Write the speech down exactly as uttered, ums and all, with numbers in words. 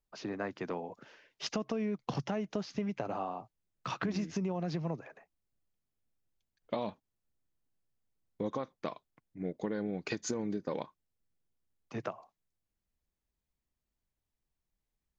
しれないけど、人という個体として見たら確実に同じものだよね。あ、わかった。もうこれもう結論出たわ。出た。